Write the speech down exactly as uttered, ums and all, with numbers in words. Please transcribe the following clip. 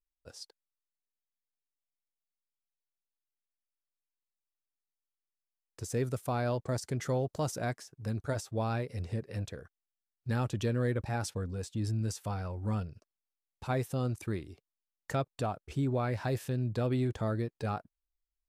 list. To save the file, press control plus X, then press Y and hit Enter. Now to generate a password list using this file, run Python three cup dot py dash w target dot